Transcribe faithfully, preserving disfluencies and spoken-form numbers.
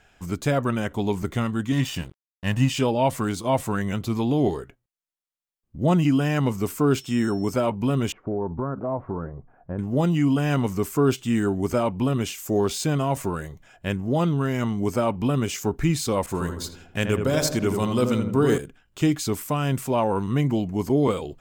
of the tabernacle of the congregation, and he shall offer his offering unto the Lord. One ewe lamb of the first year without blemish for a burnt offering, and one ewe lamb of the first year without blemish for a sin offering, and one ram without blemish for peace offerings, and a basket of unleavened bread, cakes of fine flour mingled with oil,